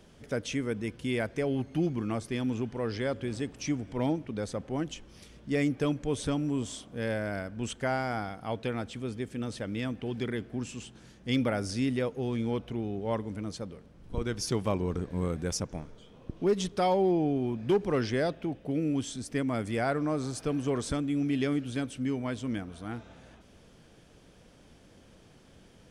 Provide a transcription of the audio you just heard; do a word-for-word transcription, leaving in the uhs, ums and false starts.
A expectativa é de que até outubro nós tenhamos o projeto executivo pronto dessa ponte e aí então possamos é, buscar alternativas de financiamento ou de recursos em Brasília ou em outro órgão financiador. Qual deve ser o valor uh, dessa ponte? O edital do projeto com o sistema viário nós estamos orçando em um milhão e duzentos mil mais ou menos, né?